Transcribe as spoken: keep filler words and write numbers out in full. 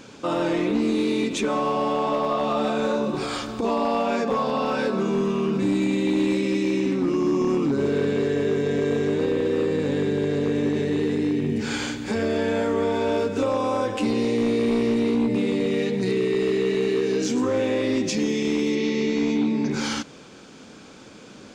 Tiny child, bye bye Luli Lule. Herod the king in his raging